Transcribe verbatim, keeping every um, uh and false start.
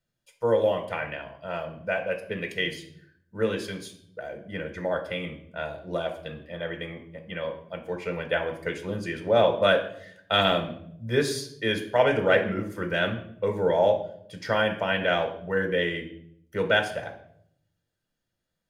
for a long time now. Um, that that's been the case really since uh, you know Jamar Cain uh, left and and everything you know unfortunately went down with Coach Lindsey as well. But um, this is probably the right move for them overall to try and find out where they feel best at.